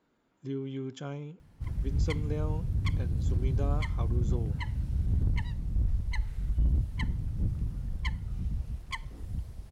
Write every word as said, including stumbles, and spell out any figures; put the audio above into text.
Leu Yew Chye, Vincent Leow and Sumida Haruzo.